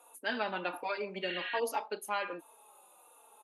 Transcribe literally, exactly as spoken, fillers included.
ne, weil man davor irgendwie dann noch Haus abbezahlt und